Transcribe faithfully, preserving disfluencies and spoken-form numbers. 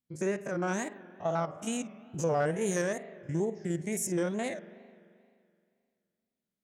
इसे करना है और आपकी जो आईडी है U P T C L है